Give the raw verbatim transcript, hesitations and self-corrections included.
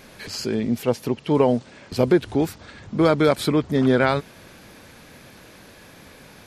z infrastrukturą zabytków byłaby absolutnie nierealna.